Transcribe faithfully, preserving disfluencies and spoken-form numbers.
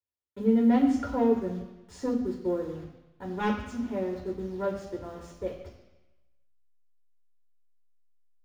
In an immense cauldron, soup was boiling, and rabbits and hares were being roasted on a spit.